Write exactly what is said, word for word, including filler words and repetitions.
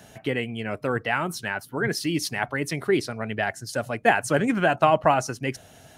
getting, you know, third down snaps, we're going to see snap rates increase on running backs and stuff like that. So I think that that thought process makes